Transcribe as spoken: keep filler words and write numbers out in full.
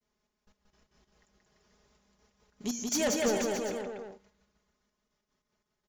Везде.